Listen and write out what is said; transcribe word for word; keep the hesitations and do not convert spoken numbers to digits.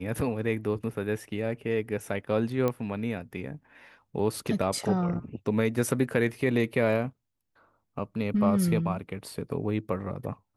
या तो मेरे एक दोस्त ने सजेस्ट किया कि एक साइकोलॉजी ऑफ मनी आती है, उस किताब को अच्छा। पढ़। तो मैं जैसे अभी खरीद के लेके आया अपने पास के हम्म। मार्केट से, तो वही पढ़ रहा था।